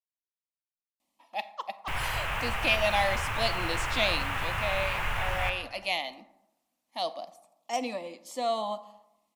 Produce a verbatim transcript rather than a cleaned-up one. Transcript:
Because Kayla and I are splitting this change, okay? All right? Again, help us. Anyway, so